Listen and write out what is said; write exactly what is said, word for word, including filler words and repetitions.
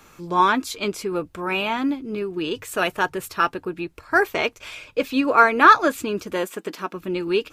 launch into a brand new week. So I thought this topic would be perfect. If you are not listening to this at the top of a new week,